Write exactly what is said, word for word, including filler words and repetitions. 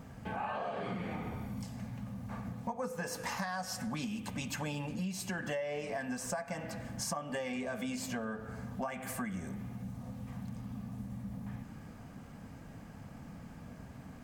What was this past week between Easter Day and the second Sunday of Easter like for you?